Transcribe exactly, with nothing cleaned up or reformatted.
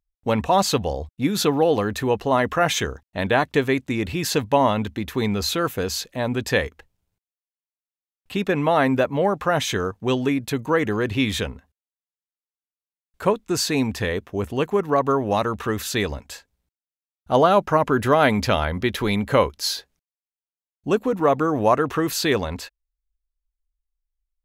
When possible, use a roller to apply pressure and activate the adhesive bond between the surface and the tape. Keep in mind that more pressure will lead to greater adhesion. Coat the seam tape with liquid rubber waterproof sealant. Allow proper drying time between coats. Liquid rubber waterproof sealant